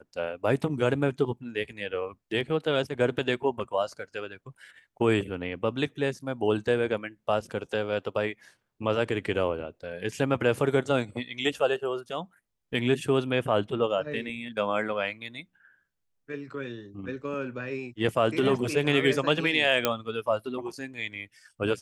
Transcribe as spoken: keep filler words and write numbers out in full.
पता है भाई, तुम घर में तो अपने देख नहीं रहे हो, देखो तो वैसे घर पे देखो, बकवास करते हुए देखो, कोई इशू नहीं है। पब्लिक प्लेस में बोलते हुए, कमेंट पास करते हुए तो भाई मज़ा किरकिरा हो जाता है। इसलिए मैं प्रेफर करता हूँ इंग्लिश वाले शोज जाऊँ। इंग्लिश शोज में फालतू लोग आते भाई नहीं है, गंवार लोग आएंगे नहीं। बिल्कुल हम्म, बिल्कुल भाई। ये फालतू लोग सीरियसली घुसेंगे नहीं, और क्योंकि ऐसा समझ में ही नहीं कि आएगा उनको, तो फालतू लोग घुसेंगे ही नहीं। और जो